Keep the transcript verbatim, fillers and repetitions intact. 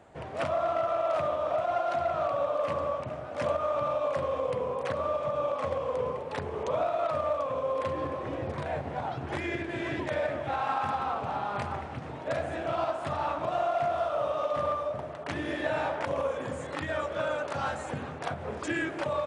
Tipo